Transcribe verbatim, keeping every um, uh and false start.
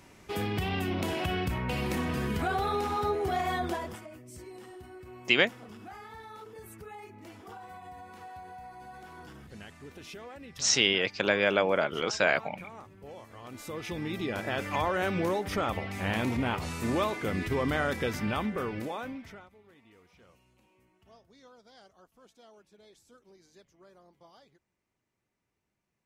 Dime. Sí, es que la vida laboral, o sea, Juan. On social media at R M World Travel. And now, welcome to America's number one travel radio show. Well, we are that. Our first hour today certainly zipped right on by.